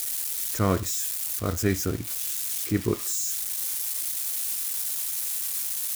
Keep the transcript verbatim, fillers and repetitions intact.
toes, ffordd saethwy, cibwts.